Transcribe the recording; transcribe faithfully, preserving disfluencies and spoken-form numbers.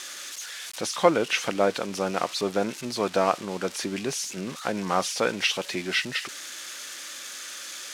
Das College verleiht an seine Absolventen, Soldaten oder Zivilisten einen Master in strategischen Studien.